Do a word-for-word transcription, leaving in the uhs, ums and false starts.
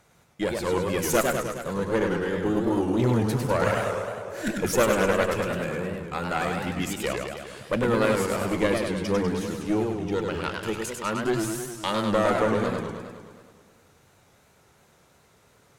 Yes, so it would be a seven. I'm like, wait a minute, boo boo, we went too far. A seven out of ten on the I M D B scale. But nevertheless, I hope you guys enjoyed this review, enjoyed my hot takes on this, on the Birmingham.